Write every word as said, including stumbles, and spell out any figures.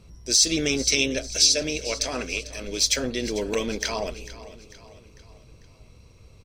The city maintained a semi-autonomy and was turned into a Roman colony.